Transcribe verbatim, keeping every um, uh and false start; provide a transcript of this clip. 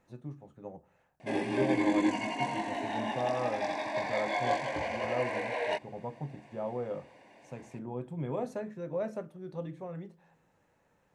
C'est tout, je pense que dans dans dix ans, on aura des trucs qu'on ne pensait même pas, euh, quand t'as la création, tu te dis, là, aujourd'hui, tu te rends pas compte et tu te dis, ah ouais, euh, c'est vrai que c'est lourd et tout, mais ouais, c'est vrai que c'est ouais, ça, le truc de traduction à la limite.